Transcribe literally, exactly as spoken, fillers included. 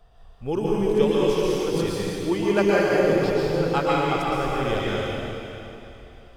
মরুভূমির জলদস্যু বলেছে ওই এলাকায় আগে আস্তানায় ফিরে আসে।